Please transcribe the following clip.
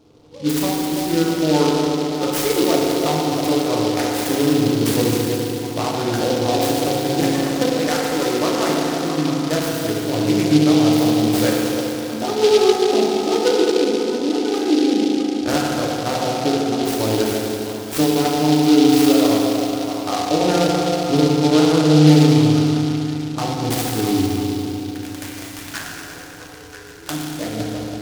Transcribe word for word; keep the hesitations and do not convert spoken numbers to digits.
You come here for what seems like something to look on like doing because Bobby's old house or something. Like actually, one might be necessary for you to know how something said. That's not how this looks like. So my home is uh, owner will forever remain out of the